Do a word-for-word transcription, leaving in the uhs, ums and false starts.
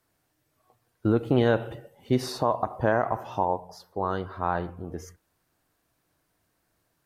Looking up, he saw a pair of hawks flying high in the sky.